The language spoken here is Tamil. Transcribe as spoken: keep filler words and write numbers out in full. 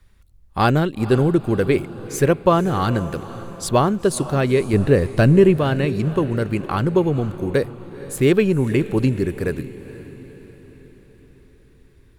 ஆனால் இதனோடு கூடவே சிறப்பான ஆனந்தம் ஸ்வாந்த சுகாய என்ற தன்னிறைவான இன்ப உணர்வின் அனுபவமும் கூட சேவையினுள்ளே பொதிந்திருக்கிறது.